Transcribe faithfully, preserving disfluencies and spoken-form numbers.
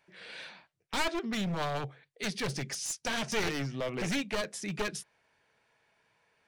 Adam, meanwhile, is just ecstatic. He's lovely. Because he gets, he gets